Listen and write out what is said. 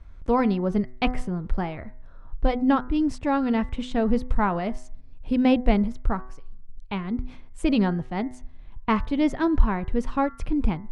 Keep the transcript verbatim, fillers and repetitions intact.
Thorny was an excellent player, but not being strong enough to show his prowess, he made Ben his proxy, and, sitting on the fence, acted as umpire to his heart's content.